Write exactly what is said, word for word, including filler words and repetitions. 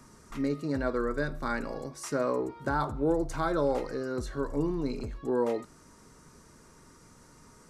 making another event final. So that world title is her only world.